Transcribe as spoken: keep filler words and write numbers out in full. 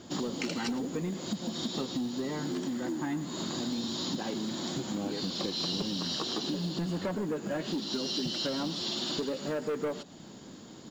was the grand opening. So she's there in that time. I mean, diving. Not in such a wind. There's a company that actually built these trams. So they had they built